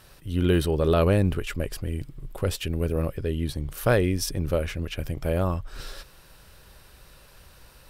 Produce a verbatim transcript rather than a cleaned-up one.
You lose all the low end, which makes me question whether or not they're using phase inversion, which I think they are.